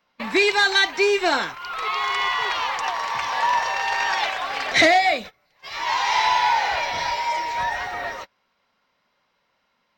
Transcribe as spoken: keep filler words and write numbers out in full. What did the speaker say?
Viva la diva! Hey!